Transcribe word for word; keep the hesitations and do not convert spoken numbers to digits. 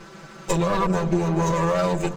An automobile will arrive at